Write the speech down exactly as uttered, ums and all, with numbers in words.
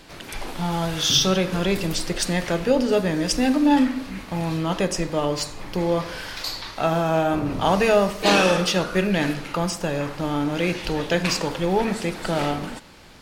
Šorīt no rīta jums tiks sniegta atbilde uz abiem iesniegumiem, un attiecībā uz to um, audio failu viņš jau pirmdien, konstatējot no, no rīta to tehnisko kļūmu, tika